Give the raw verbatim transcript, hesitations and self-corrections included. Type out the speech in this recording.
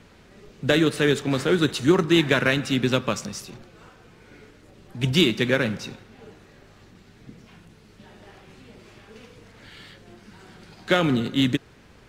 дает Советскому Союзу твердые гарантии безопасности. Где эти гарантии? Камни и бетон.